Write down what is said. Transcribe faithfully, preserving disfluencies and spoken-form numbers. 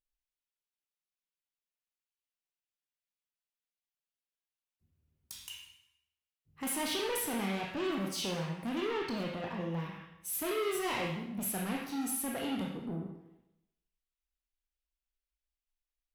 Hasashen masana ya bayyana cewa garin yau da yardar Allah sanyi za a yi bisa maki saba'in da hudu.